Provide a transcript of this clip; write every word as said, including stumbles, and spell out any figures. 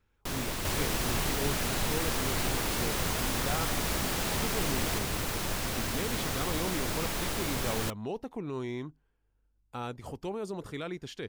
נדמה לי שגם היום עם כל הפריקוולים והעולמות הקולנועיים, הדיכוטומיה הזו מתחילה להתשתת.